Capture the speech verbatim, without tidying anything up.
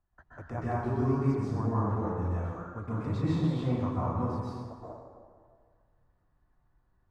Adaptability is more important than ever. When conditions change on our business,